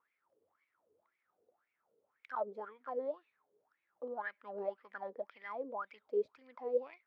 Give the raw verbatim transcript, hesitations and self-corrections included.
आप जरूर बनाएं और अपने भाई को बनाकर खिलाएं, बहुत ही टेस्टी मिठाई है।